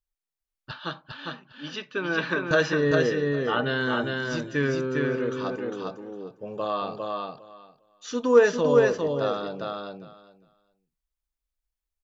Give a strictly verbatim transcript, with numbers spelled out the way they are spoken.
이집트는 사실, 사실 나는, 나는 이집트를 가도, 가도 뭔가, 뭔가 수도에서, 수도에서 일단, 일단